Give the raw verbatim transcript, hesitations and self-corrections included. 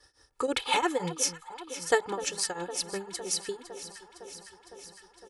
Good heavens, said Montresor, springing to his feet.